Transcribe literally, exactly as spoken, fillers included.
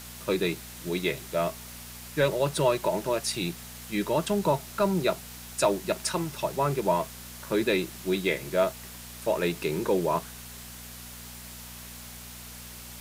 佢哋會贏㗎。讓我再講多一次，如果中國今日就入侵台灣嘅話，佢哋會贏㗎。霍利警告話。